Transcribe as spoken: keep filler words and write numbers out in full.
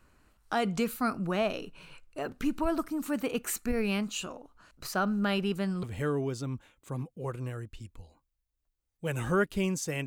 a different way. People are looking for the experiential. Some might even... of heroism from ordinary people. When Hurricane Sandy